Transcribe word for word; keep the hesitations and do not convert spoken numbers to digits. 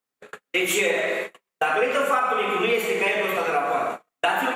Deci, datorită faptului că nu este caietul ăsta de rapoarte, dați-l